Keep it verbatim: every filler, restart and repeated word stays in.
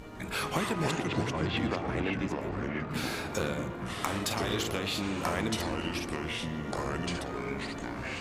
Heute möchte ich mit euch über einen dieser äh, Anteile sprechen, einem Teil sprechen, einem Teil sprechen.